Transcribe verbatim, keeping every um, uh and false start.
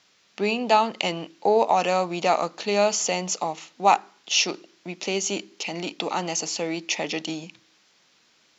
bringing down an old order without a clear sense of what should replace it can lead to unnecessary tragedy